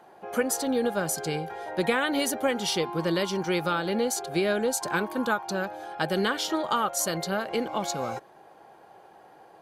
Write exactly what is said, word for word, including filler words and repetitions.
Princeton University, began his apprenticeship with a legendary violinist, violist and conductor at the National Arts Centre in Ottawa.